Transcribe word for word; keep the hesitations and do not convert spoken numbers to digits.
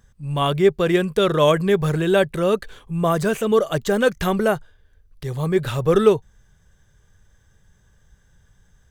मागेपर्यंत रॉडने भरलेला ट्रक माझ्यासमोर अचानक थांबला तेव्हा मी घाबरलो.